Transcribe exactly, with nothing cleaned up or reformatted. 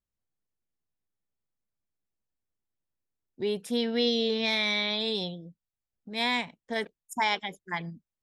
วีทีวีไงเนี่ยเธอแชร์กับฉัน